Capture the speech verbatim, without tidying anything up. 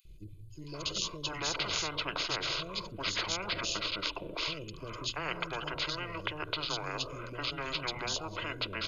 Do not consent to exist, which prohibits this discourse, and by continually looking at desire, his nose no longer appeared to be